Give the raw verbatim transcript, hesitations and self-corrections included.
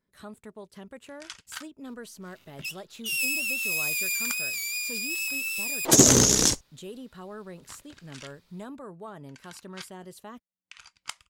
Comfortable temperature? Sleep Number smart beds let you individualize your comfort, so you sleep better tonight. J D Power ranks Sleep Number number one in customer satisfaction.